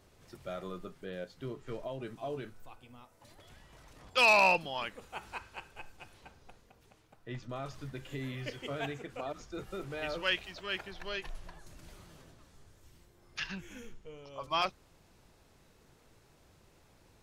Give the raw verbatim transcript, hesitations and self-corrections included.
It's a battle of the best. Do it, Phil. Hold him. Hold him. Fuck him up. Oh my! He's mastered the keys. If only he could master the mouse. He's weak. He's weak. He's weak. uh, I mastered.